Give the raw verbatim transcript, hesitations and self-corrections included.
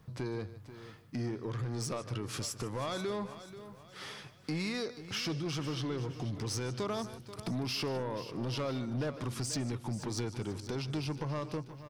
і організаторів фестивалю. І, що дуже важливо, композитора, тому що, на жаль, непрофесійних композиторів теж дуже багато.